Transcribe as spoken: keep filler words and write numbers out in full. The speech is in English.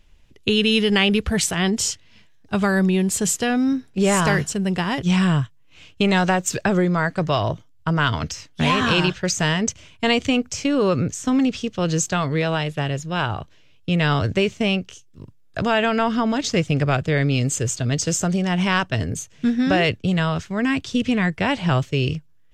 eighty to ninety percent of our immune system yeah. starts in the gut. Yeah. You know, that's a remarkable amount, right? Yeah. eighty percent. And I think, too, so many people just don't realize that as well. You know, they think, well, I don't know how much they think about their immune system. It's just something that happens. Mm-hmm. But, you know, if we're not keeping our gut healthy,